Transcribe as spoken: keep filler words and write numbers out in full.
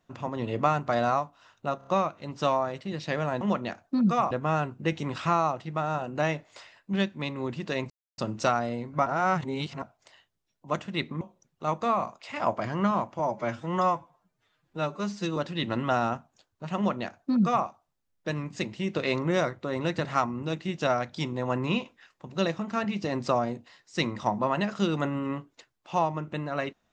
พอมาอยู่ในบ้านไปแล้ว เราก็เอนจอยที่จะใช้เวลาทั้งหมดเนี่ย ก็อืม ในบ้านได้กินข้าวที่บ้าน ได้เลือกเมนูที่ตัวเองสนใจ บาง อา นี้ครับ วัตถุดิบ เราก็แค่ออกไปข้างนอก พอออกไปข้างนอก เราก็ซื้อวัตถุดิบนั้นมา แล้วทั้งหมดเนี่ยก็อืม เป็นสิ่งที่ตัวเองเลือก ตัวเองเลือกจะทำ เลือกที่จะกินในวันนี้ ผมก็เลยค่อนข้างที่จะเอนจอยสิ่งของประมาณเนี้ย คือมัน พอมันเป็นอะไร